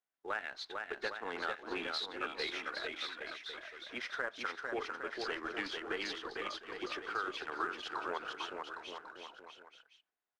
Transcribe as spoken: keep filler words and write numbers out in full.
Last, Last, but definitely not least, are base traps. These traps are important because they reduce base, which occurs in emergency corners.